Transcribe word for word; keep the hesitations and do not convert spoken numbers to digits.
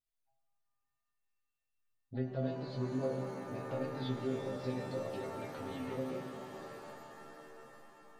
Nettamente sul, nettamente superiore al segretore che non è credibile.